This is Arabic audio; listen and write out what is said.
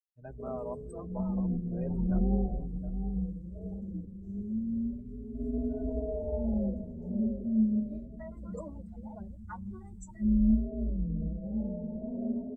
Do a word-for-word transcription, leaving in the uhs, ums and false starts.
هناك بقى رمز البحر